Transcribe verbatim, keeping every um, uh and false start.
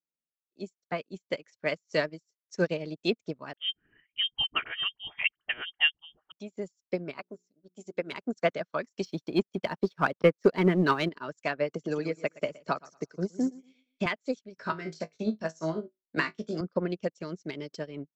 Ist bei Easter Express Service zur Realität geworden. Dieses bemerkens diese bemerkenswerte Erfolgsgeschichte ist, die darf ich heute zu einer neuen Ausgabe des Lolia Success Talks begrüßen. Herzlich willkommen, Jacqueline Person, Marketing- und Kommunikationsmanagerin